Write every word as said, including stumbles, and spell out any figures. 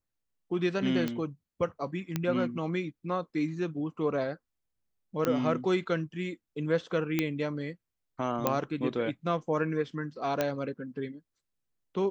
कोई देता नहीं था इसको। बट अभी इंडिया का इकोनॉमी इतना तेजी से बूस्ट हो रहा है और हर कोई कंट्री इन्वेस्ट कर रही है इंडिया में। हाँ, बाहर के तो इतना फॉरेन इन्वेस्टमेंट्स आ रहा है हमारे कंट्री में, तो